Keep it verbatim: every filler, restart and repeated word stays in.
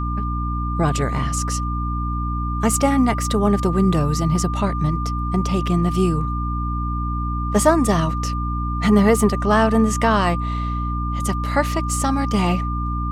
Roger asks. I stand next to one of the windows in his apartment and take in the view. The sun's out, and there isn't a cloud in the sky. It's a perfect summer day.